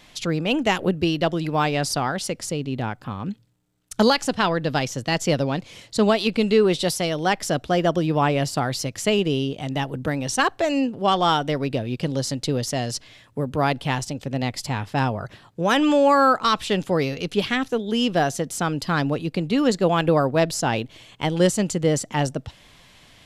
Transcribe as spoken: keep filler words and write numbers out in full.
streaming. That would be W I S R six eighty dot com. Alexa-powered devices, that's the other one. So what you can do is just say, Alexa, play W I S R six eighty, and that would bring us up, and voila, there we go. You can listen to us as we're broadcasting for the next half hour. One more option for you. If you have to leave us at some time, what you can do is go onto our website and listen to this as the